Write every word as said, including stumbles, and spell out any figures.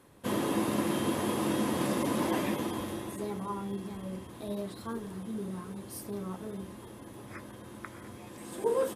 زي ما يعني إيش خلنا بينا يعني تستوي.